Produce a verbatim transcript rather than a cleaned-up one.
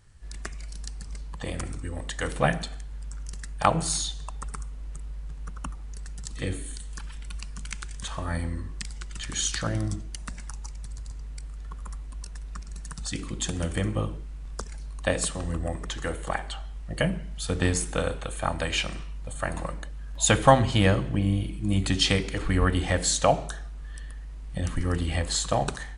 then we want to go flat. Else, if time to string is equal to November, that's when we want to go flat. Okay, so there's the, the foundation, the framework. So from here, we need to check if we already have stock. And if we already have stock,